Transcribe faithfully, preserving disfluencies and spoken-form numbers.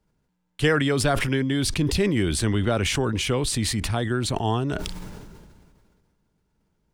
K R D O's Afternoon News continues, and we've got a shortened show. C C Tigers on